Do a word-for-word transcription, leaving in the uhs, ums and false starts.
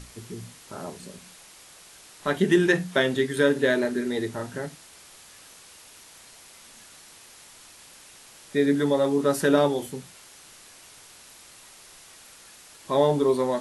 Tamam o zaman. Hak edildi. Bence güzel bir değerlendirmeydi kanka. Dedi Bluman'a buradan selam olsun. Tamamdır o zaman.